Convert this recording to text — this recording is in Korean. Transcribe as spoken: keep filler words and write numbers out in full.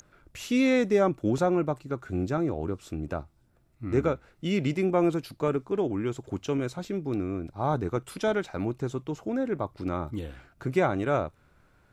피해에 대한 보상을 받기가 굉장히 어렵습니다. 음. 내가 이 리딩방에서 주가를 끌어올려서 고점에 사신 분은 아 내가 투자를 잘못해서 또 손해를 봤구나. 예. 그게 아니라